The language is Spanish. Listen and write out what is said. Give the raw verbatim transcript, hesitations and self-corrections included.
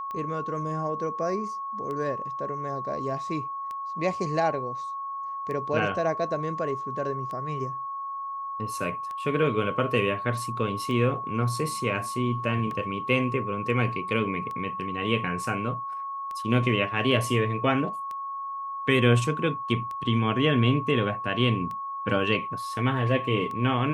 irme otro mes a otro país, volver, estar un mes acá y así. Viajes largos, pero poder Claro, estar acá también para disfrutar de mi familia. exacto. Yo creo que con la parte de viajar sí coincido. No sé si así tan intermitente, por un tema que creo que me, me terminaría cansando, sino que viajaría así de vez en cuando. Pero yo creo que primordialmente lo gastaría en proyectos. O sea, más allá que no,